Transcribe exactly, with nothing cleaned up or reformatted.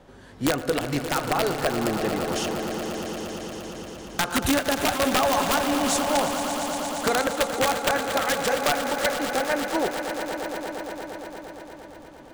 yang telah ditabalkan menjadi usul. Aku tidak dapat membawa hal ini semua kerana kekuatan keajaiban bukan di tanganku.